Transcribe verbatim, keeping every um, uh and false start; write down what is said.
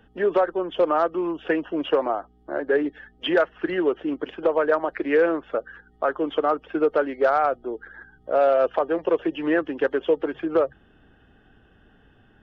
e os ar-condicionados sem funcionar. Né? Daí, dia frio, assim, precisa avaliar uma criança, o ar-condicionado precisa estar ligado, uh, fazer um procedimento em que a pessoa precisa